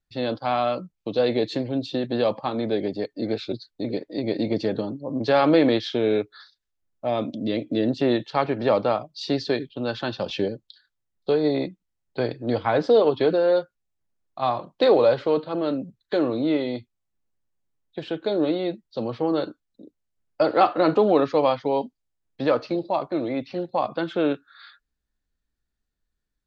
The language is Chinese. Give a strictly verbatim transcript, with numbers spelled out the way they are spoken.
现在他处在一个青春期比较叛逆的一个阶一个时一个一个一个阶段。我们家妹妹是，呃，年年纪差距比较大，七岁，正在上小学。所以对女孩子，我觉得啊，对我来说，她们更容易，就是更容易怎么说呢？呃，让让中国人说法说比较听话，更容易听话，但是